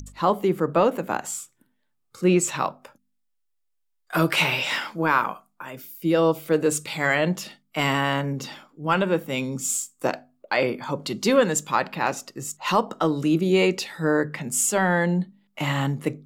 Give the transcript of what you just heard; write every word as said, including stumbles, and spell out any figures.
healthy for both of us. Please help. Okay, wow. I feel for this parent. And one of the things that I hope to do in this podcast is help alleviate her concern and the